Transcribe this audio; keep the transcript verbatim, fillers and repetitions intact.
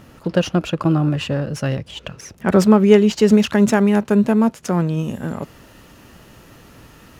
skuteczne, przekonamy się za jakiś czas. A rozmawialiście z mieszkańcami na ten temat? Co oni o